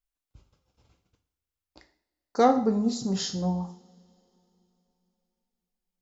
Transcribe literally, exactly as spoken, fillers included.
как бы не смешно